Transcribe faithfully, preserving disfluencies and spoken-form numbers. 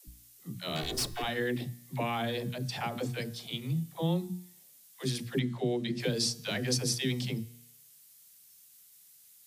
uh, inspired by a Tabitha King poem, which is pretty cool because I guess that Stephen King